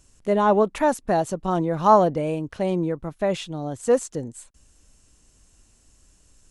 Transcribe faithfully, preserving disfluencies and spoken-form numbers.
then I will trespass upon your holiday and claim your professional assistance.